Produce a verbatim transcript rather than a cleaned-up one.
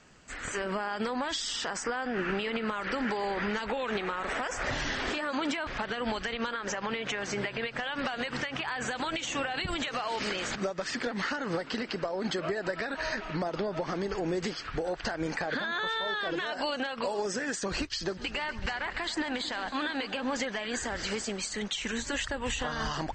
و نامش اصلا میانی مردم با نگورنی معروف است که همونجا پدر و مادر من هم زمان اونجا زندگی میکردن و میگفتن که از زمان شوروی اونجا به آب نیست. و به فکرم هر وکیلی که به اونجا بیاد اگر مردم با همین امیدی با آب تامین کردن خوشحال کردن نگو نگو آوازه صاحب شده دیگه درکش نمیشه. اونم میگم حاضر در این سرجویسی میستون چی روز داشته باشه.